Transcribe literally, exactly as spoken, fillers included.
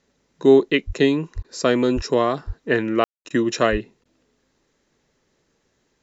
Goh Eck Kheng Simon Chua and Lai Kew Chai